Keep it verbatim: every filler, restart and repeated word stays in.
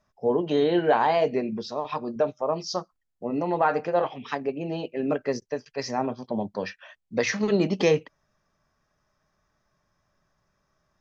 خروج غير عادل بصراحه قدام فرنسا، وان هم بعد كده راحوا محققين ايه المركز الثالث في كاس العالم ألفين وتمنتاشر. بشوف ان دي كانت